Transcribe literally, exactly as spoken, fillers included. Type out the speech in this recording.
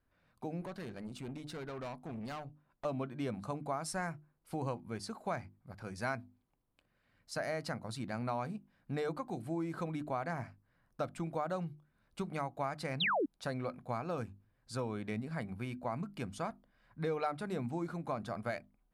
Cũng có thể là những chuyến đi chơi đâu đó cùng nhau ở một địa điểm không quá xa, phù hợp với sức khỏe và thời gian. Sẽ chẳng có gì đáng nói nếu các cuộc vui không đi quá đà, tập trung quá đông, chúc nhau quá chén, tranh luận quá lời, rồi đến những hành vi quá mức kiểm soát, đều làm cho niềm vui không còn trọn vẹn.